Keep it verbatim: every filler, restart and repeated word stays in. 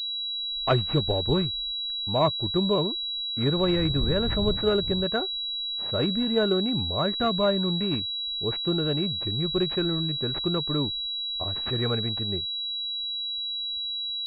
అయ్య బాబోయ్! మా కుటుంబం ఇరవై ఐదు వేల సంవత్సరాల కిందట సైబీరియాలోని మాల్టా బాయ్ నుండి వస్తున్నదని జన్యు పరీక్షల నుండి తెలుసుకున్నప్పుడు ఆశ్చర్యమనిపించింది.